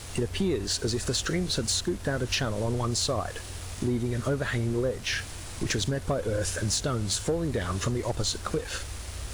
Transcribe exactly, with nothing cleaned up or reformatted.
It appears as if the streams had scooped out a channel on one side, leaving an overhanging ledge, which was met by earth and stones falling down from the opposite cliff.